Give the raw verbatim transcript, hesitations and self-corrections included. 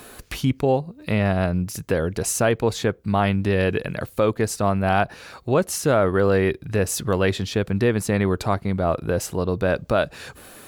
people and they're discipleship minded and they're focused on that. What's uh, really this relationship? And Dave and Sandy were talking about this a little bit, but